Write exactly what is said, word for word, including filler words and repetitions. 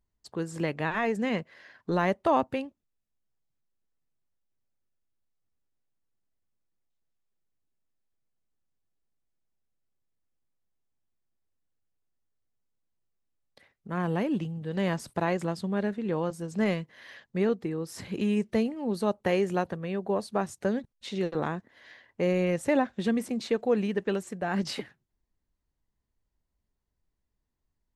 as coisas legais, né? Lá é top, hein? Ah, lá é lindo, né? As praias lá são maravilhosas, né? Meu Deus. E tem os hotéis lá também, eu gosto bastante de lá. É, sei lá, já me senti acolhida pela cidade.